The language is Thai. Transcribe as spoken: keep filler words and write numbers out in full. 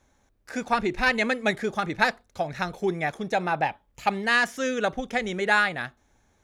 คือความผิดพลาดเนี้ยมันมันคือความผิดพลาดของทางคุณไงคุณจะมาแบบทำหน้าซื่อแล้วพูดแค่นี้ไม่ได้นะ